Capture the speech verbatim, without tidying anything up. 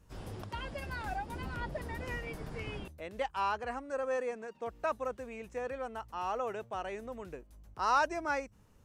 എന്റെ ആഗ്രഹം നിറവേറിയെന്ന് തൊട്ടപ്പുറത്ത് വീൽചെയറിൽ വന്ന ആളോട് പറയുന്നുമുണ്ട്. ആദ്യമായി